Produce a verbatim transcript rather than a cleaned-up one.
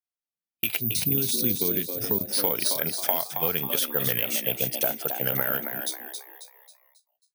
He continuously voted pro-choice and fought voting discrimination against African Americans.